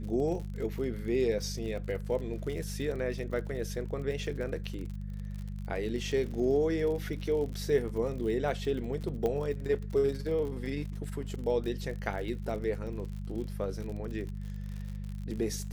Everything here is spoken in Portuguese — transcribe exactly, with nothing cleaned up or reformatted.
chegou, eu fui ver assim a performance, não conhecia, né? A gente vai conhecendo quando vem chegando aqui. Aí ele chegou e eu fiquei observando ele, achei ele muito bom, aí depois eu vi que o futebol dele tinha caído, tava errando tudo, fazendo um monte de, de besteira.